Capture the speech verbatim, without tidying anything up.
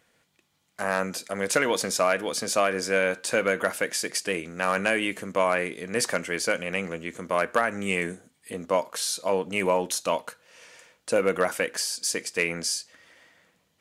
And I'm going to tell you what's inside. What's inside is a TurboGrafx sixteen. Now I know you can buy, in this country, certainly in England, you can buy brand new in box, old, new old stock TurboGrafx sixteens